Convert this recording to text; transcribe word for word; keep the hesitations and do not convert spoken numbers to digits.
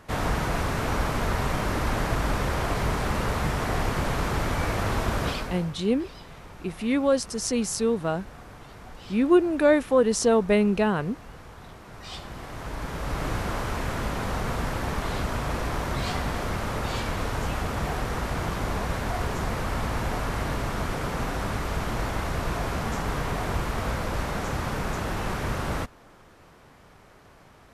And Jim, if you was to see silver, you wouldn't go for to sell Ben Gunn?